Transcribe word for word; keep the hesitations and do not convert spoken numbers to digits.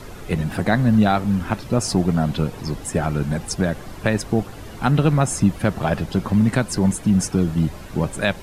In den vergangenen Jahren hatte das sogenannte soziale Netzwerk Facebook andere massiv verbreitete Kommunikationsdienste wie WhatsApp,